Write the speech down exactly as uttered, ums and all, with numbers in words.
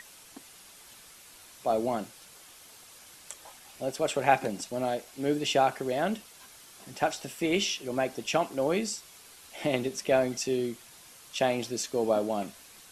by one. Let's watch what happens. When I move the shark around and touch the fish, it'll make the chomp noise, and it's going to change the score by one.